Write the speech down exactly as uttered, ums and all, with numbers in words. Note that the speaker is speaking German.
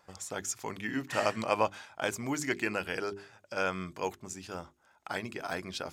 Saxophon geübt haben, aber als Musiker generell ähm, braucht man sicher einige Eigenschaften,